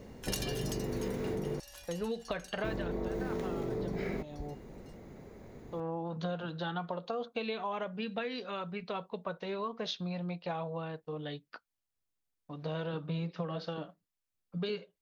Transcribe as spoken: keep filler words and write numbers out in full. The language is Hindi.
क्योंकि वो कटरा जाता है ना, हाँ जम्मू में वो, तो उधर जाना पड़ता है उसके लिए। और अभी भाई अभी तो आपको पता ही होगा कश्मीर में क्या हुआ है, तो लाइक उधर अभी थोड़ा सा अभी